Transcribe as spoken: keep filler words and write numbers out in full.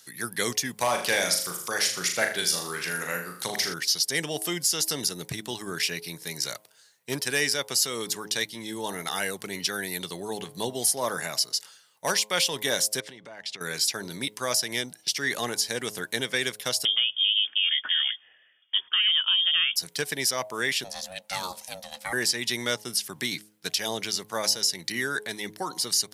your go-to podcast for fresh perspectives on regenerative agriculture, sustainable food systems, and the people who are shaking things up. In today's episodes, we're taking you on an eye-opening journey into the world of mobile slaughterhouses. Our special guest, Tiffany Baxter, has turned the meat processing industry on its head with her innovative custom of Tiffany's operations as we delve into the various aging methods for beef, the challenges of processing deer, and the importance of supply.